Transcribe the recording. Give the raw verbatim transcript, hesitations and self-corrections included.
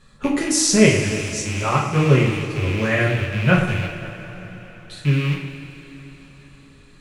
Who can say that it is not related to the land of nothing, to